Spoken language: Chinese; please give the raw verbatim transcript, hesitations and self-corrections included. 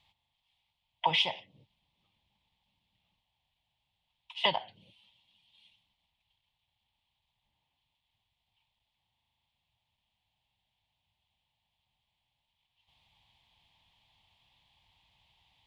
不是。是的。